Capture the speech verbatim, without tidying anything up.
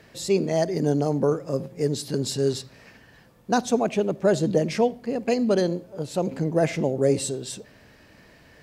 Seen that in a number of instances, not so much in the presidential campaign, but in uh, some congressional races.